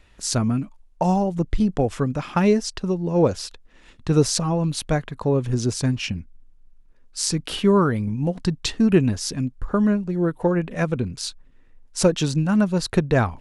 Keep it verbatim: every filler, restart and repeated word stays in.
summon all the people from the highest to the lowest to the solemn spectacle of his ascension, securing multitudinous and permanently recorded evidence such as none of us could doubt.